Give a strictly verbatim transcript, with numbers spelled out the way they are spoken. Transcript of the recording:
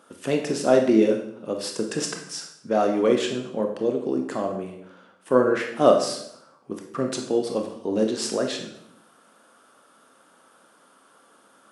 The faintest idea of statistics, valuation, or political economy furnish us with principles of legislation.